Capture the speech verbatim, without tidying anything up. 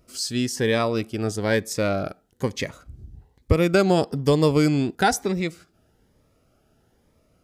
в свій серіал, який називається «Ковчег». Перейдемо до новин кастингів.